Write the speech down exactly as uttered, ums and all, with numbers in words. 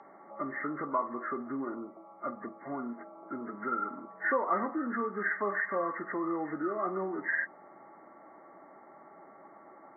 And think about what you're doing at the point in the game. So, I hope you enjoyed this first uh, tutorial video. I know it's